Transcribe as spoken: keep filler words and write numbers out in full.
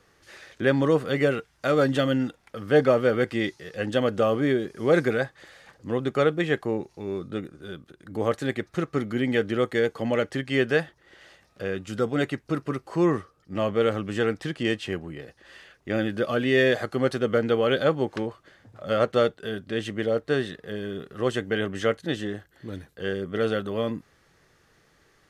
لی مروف اگر او انجام وگا و وکی انجام داوی ورگره مروف دکاره بیشه که گوهرتینه که پر پر گرینگ یا دیرو که کامارا ترکیه ده جدابونه که پر پر کور نابره هلبجرن ترکیه چه بویه یعنی ده آلیه حکومت ده بندواره او بکو حتی دیجی بیراته روشک بری هلبجارتینه جی براز اردوغان